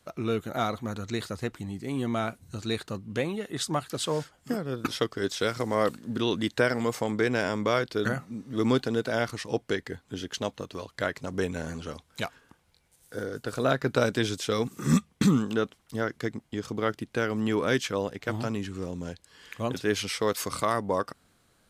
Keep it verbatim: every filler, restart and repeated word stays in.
leuk en aardig, maar dat licht dat heb je niet in je, maar dat licht dat ben je. Is, mag ik dat zo? Ja, dat, zo kun je het zeggen, maar ik bedoel, die termen van binnen en buiten, ja. we moeten het ergens oppikken. Dus ik snap dat wel, kijk naar binnen en zo. Ja. Uh, tegelijkertijd is het zo, dat, ja, kijk, je gebruikt die term New Age al, ik heb uh-huh. daar niet zoveel mee. Want? Het is een soort vergaarbak